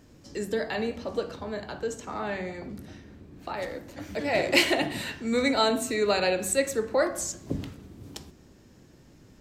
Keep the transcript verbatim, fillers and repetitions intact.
Is there any public comment at this time? Fired. Okay. Moving on to line item six, reports.